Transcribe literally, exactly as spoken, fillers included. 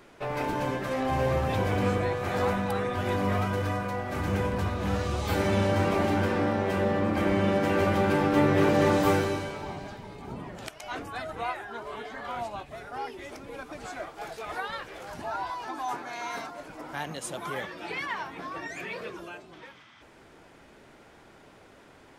Madness up here.